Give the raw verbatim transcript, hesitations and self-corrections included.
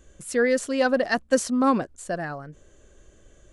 seriously of it at this moment," said Alan.